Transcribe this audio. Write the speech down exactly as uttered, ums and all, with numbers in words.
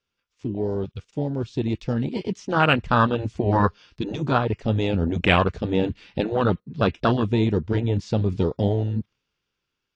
for the former city attorney. It's not uncommon for the new guy to come in or new gal to come in and want to like elevate or bring in some of their own